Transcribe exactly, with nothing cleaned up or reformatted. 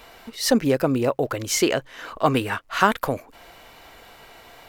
som virker mere organiseret og mere hardcore.